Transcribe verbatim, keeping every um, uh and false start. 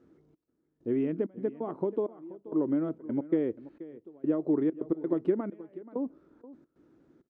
Evidentemente no bajó todavía, por lo menos esperemos que esto vaya ocurriendo, pero de cualquier manera,